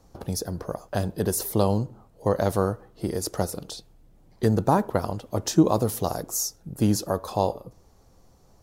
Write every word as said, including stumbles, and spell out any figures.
Japanese emperor, and it is flown wherever he is present. In the background are two other flags. These are called